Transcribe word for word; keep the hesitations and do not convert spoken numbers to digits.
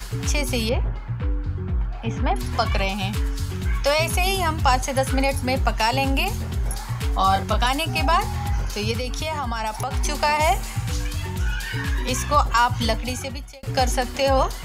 अच्छे से ये इसमें पक रहे हैं। तो ऐसे ही हम पाँच से दस मिनट में पका लेंगे। और पकाने के बाद तो ये देखिए हमारा पक चुका है। इसको आप लकड़ी से भी चेक कर सकते हो।